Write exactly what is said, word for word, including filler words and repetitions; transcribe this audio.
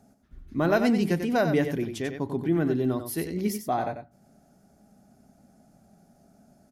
Ma la vendicativa Beatrice, poco prima delle nozze, gli spara.